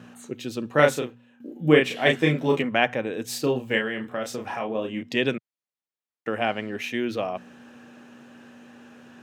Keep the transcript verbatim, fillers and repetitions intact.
which is impressive. Which I think, looking back at it, it's still very impressive how well you did in after having your shoes off.